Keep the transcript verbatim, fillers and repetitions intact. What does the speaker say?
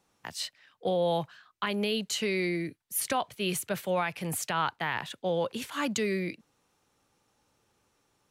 that, or I need to stop this before I can start that, or if I do